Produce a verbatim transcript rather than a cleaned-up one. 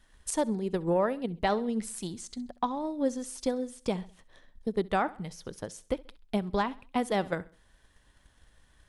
Suddenly the roaring and bellowing ceased, and all was as still as death, though the darkness was as thick and black as ever.